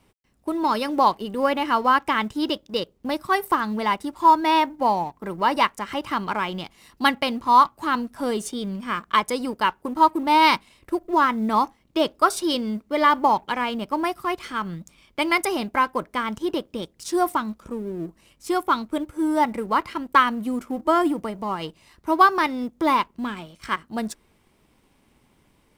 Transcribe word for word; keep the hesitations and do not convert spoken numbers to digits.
คุณหมอยังบอกอีกด้วยนะคะว่าการที่เด็กๆไม่ค่อยฟังเวลาที่พ่อแม่บอกหรือว่าอยากจะให้ทำอะไรเนี่ยมันเป็นเพราะความเคยชินค่ะอาจจะอยู่กับคุณพ่อคุณแม่ทุกวันเนาะเด็กก็ชินเวลาบอกอะไรเนี่ยก็ไม่ค่อยทำดังนั้นจะเห็นปรากฏการณ์ที่เด็กๆเชื่อฟังครูเชื่อฟังเพื่อนๆหรือว่าทำตามยูทูบเบอร์อยู่บ่อยๆเพราะว่ามันแปลกใหม่ค่ะมัน